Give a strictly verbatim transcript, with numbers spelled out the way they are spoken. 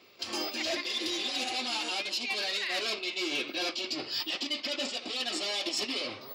Kama ameshikwa na roho nini mdala kitu, lakini kabla sijapeana zawadi, si ndio?